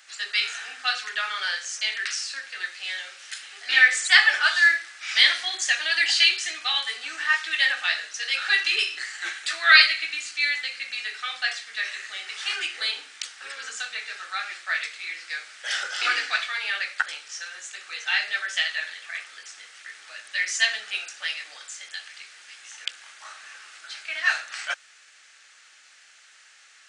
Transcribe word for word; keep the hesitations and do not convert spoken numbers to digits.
The base oompas were done on a standard circular piano. And there are seven other manifolds, seven other shapes involved, and you have to identify them. So they could be toroid, they could be spheres, they could be the complex projective plane, the Cayley plane, which was the subject of a Rogers project two years ago, or the quaterniotic plane. So that's the quiz. I've never sat down and tried to list it through, but there's seven things playing at once in that particular piece. So check it out.